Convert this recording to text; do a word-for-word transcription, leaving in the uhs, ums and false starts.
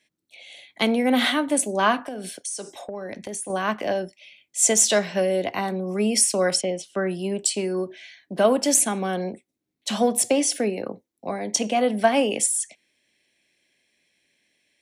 And you're going to have this lack of support, this lack of sisterhood and resources for you to go to someone to hold space for you or to get advice.